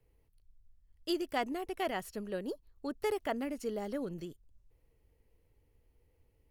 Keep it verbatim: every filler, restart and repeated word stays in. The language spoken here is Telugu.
ఇది కర్ణాటక రాష్ట్రంలోని ఉత్తర కన్నడ జిల్లాలో ఉంది.